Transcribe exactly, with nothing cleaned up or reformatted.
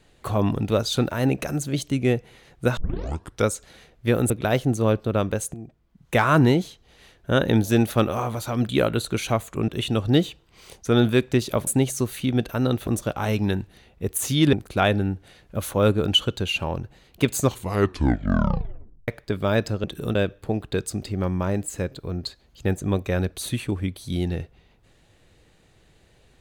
kommen. Und du hast schon eine ganz wichtige Sache, dass wir uns vergleichen sollten oder am besten gar nicht, ja, im Sinn von, oh, was haben die alles geschafft und ich noch nicht, sondern wirklich auf uns nicht so viel mit anderen für unsere eigenen Ziele, kleinen Erfolge und Schritte schauen. Gibt es noch weitere Aspekte, weitere oder Punkte zum Thema Mindset und ich nenne es immer gerne Psychohygiene?